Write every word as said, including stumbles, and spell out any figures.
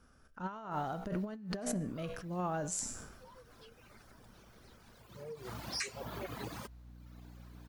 Ah, but one doesn't make laws.